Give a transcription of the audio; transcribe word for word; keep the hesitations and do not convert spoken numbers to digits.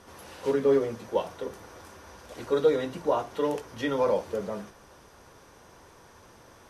corridoio ventiquattro, il corridoio ventiquattro Genova-Rotterdam.